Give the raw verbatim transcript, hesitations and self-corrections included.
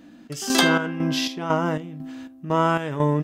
is sunshine, my own